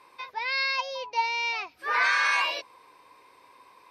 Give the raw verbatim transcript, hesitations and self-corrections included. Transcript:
Friday. Friday.